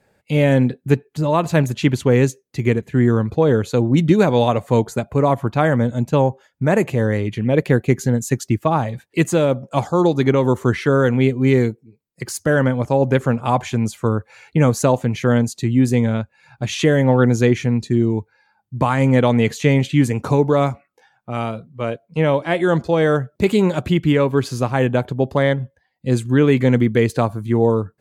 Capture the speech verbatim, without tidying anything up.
And the, a lot of times the cheapest way is to get it through your employer. So we do have a lot of folks that put off retirement until Medicare age, and Medicare kicks in at sixty-five. It's a, a hurdle to get over for sure. And we we experiment with all different options for, you know, self-insurance, to using a, a sharing organization, to buying it on the exchange, to using Cobra. Uh, but, you know, at your employer, picking a P P O versus a high deductible plan is really going to be based off of your